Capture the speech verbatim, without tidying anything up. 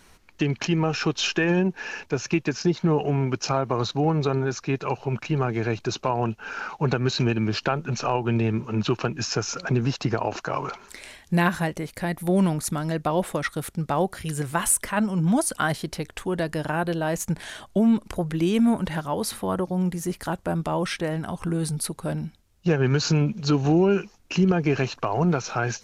dem Klimaschutz stellen. Das geht jetzt nicht nur um bezahlbares Wohnen, sondern es geht auch um klimagerechtes Bauen. Und da müssen wir den Bestand ins Auge nehmen. Insofern ist das eine wichtige Aufgabe. Nachhaltigkeit, Wohnungsmangel, Bauvorschriften, Baukrise. Was kann und muss Architektur da gerade leisten, um Probleme und Herausforderungen, die sich gerade beim Bau stellen, auch lösen zu können? Ja, wir müssen sowohl klimagerecht bauen, das heißt